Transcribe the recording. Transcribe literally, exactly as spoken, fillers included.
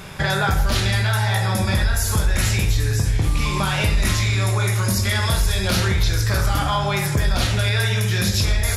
A lot from Nana, had no manners for the teachers. Keep my energy away from scammers and the breachers, cause I always been a player, you just chanted.